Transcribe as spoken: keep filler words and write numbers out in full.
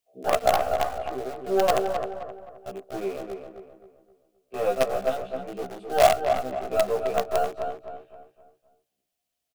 我的出锅它就贵了。对，它本身品质就不错，然后质量都非常高。